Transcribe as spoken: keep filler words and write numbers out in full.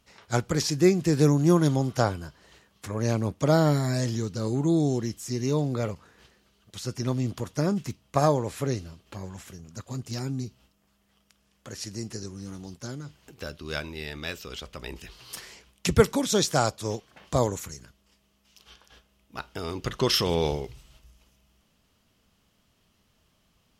al presidente dell'Unione Montana, Floriano Pra, Elio Dauru, Rizzieri Ongaro, sono stati nomi importanti. Paolo Frena, Paolo Frena, da quanti anni presidente dell'Unione Montana? Da due anni e mezzo esattamente. Che percorso è stato, Paolo Frena? Ma è un percorso